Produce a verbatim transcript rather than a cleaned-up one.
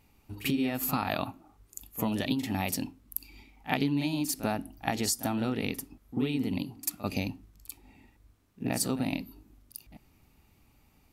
P D F file from the internet. I didn't mean it, but I just downloaded it recently. Okay, let's open it.